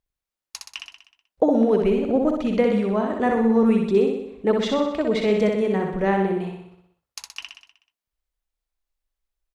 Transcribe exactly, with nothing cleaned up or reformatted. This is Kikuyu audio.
Ũmũthĩ gũgũtinda riũa na rũhuho rũingĩ na gũcoke gũcenjanie na mbura nene.